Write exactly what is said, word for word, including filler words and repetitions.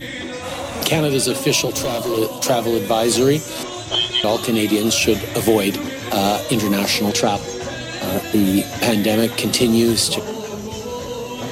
Canada's official travel travel advisory. All Canadians should avoid uh, international travel. Uh, the pandemic continues to